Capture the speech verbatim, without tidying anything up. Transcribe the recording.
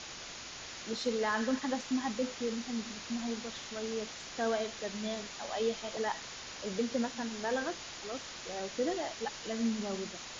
مش اللي عندهم حاجة اسمها البنت مثلا جسمها يكبر شوية تستوعب كبنات أو أي حاجة، لا. البنت مثلا بلغت خلاص وكده، لا لازم نجوزها.